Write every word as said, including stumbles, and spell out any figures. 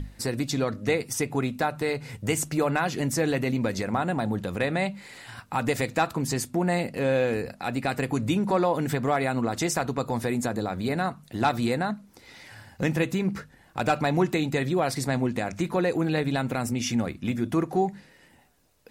serviciilor de securitate, de spionaj în țările de limbă germană mai multă vreme. A defectat, cum se spune, adică a trecut dincolo în februarie anul acesta, după conferința de la Viena, la Viena. Între timp a dat mai multe interviuri, a scris mai multe articole, unele vi le-am transmis și noi. Liviu Turcu,